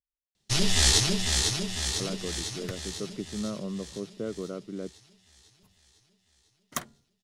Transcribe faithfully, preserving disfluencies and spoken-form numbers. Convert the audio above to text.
Halakorik, beraz, etorkizuna ondo josteak korapilak.